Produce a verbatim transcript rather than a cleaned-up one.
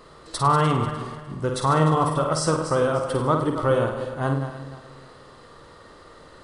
time, the time after Asr prayer up to Maghrib prayer, and